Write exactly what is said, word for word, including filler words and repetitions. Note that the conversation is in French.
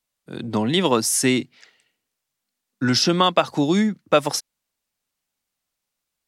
dans le livre, c'est le chemin parcouru, pas forcément